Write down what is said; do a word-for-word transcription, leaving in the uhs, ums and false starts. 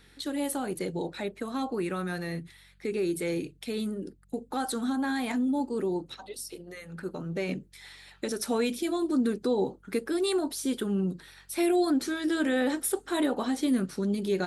제출해서 이제 뭐 발표하고 이러면은 그게 이제 개인 고과 중 하나의 항목으로 받을 수 있는 그건데 그래서 저희 팀원분들도 그렇게 끊임없이 좀 새로운 툴들을 학습하려고 하시는 분위기가